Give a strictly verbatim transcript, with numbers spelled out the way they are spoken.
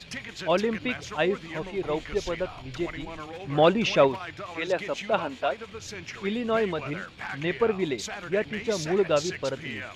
Olympic ice hockey रौप्य पदक विजेती Molly शाउस गेल्या सप्ताहांतात इलिनॉय मधील नेपरविले या तिच्या मूळ गावी परतली.